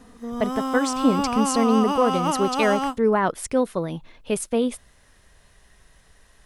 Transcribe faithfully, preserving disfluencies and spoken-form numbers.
But at the first hint concerning the Gordons which Eric threw out skillfully, his face